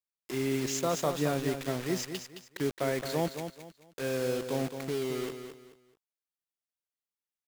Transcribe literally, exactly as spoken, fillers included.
Et ça, ça vient avec un risque que, par exemple, euh, donc, euh,